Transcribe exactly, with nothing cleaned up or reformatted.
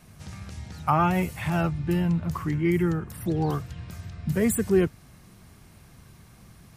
I have been a creator for basically a